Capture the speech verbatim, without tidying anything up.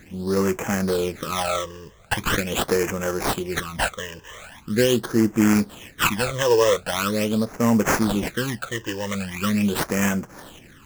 really kind of um, center stage whenever she was on screen. Very creepy. She doesn't have a lot of dialogue in the film, but she's this very creepy woman, and you don't understand